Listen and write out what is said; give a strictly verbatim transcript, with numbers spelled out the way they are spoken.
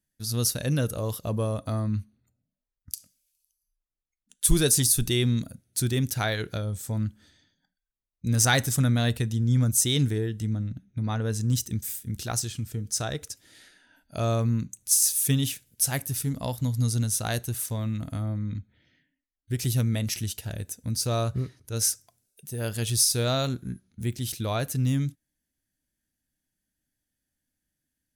sowas verändert auch, aber ähm, zusätzlich zu dem, zu dem Teil äh, von einer Seite von Amerika, die niemand sehen will, die man normalerweise nicht im, im klassischen Film zeigt, ähm, finde ich, zeigt der Film auch noch nur so eine Seite von ähm, wirklicher Menschlichkeit. Und zwar, mhm. dass der Regisseur wirklich Leute nimmt,